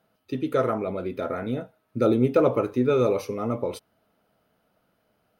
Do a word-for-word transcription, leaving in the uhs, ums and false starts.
Típica rambla mediterrània, delimita la partida de la Solana pel centre.